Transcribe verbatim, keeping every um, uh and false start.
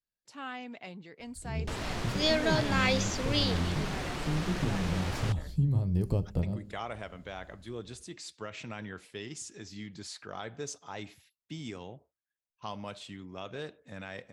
time and your insights. zero nine three. 今のでよかったな。I think we gotta have him back. Abdullah, just the expression on your face as you describe this, I feel how much you love it, and I